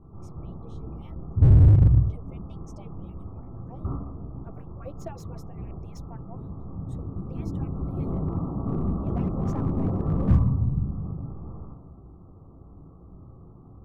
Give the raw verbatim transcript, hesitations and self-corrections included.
Spring dish இருக்குது. வந்துட்டு wedding style biryani போடுறாங்க. அப்புறம் ஒயிட் சாஸ் பாஸ்தா நாங்கள் டேஸ்ட் பண்ணோம். ஸோ டேஸ்ட் வந்துட்டு எல்லாருக்கும் சாப்பிட்றது